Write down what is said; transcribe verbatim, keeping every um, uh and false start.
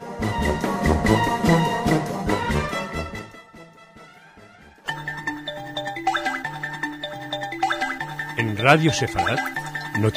En Radio Sefarat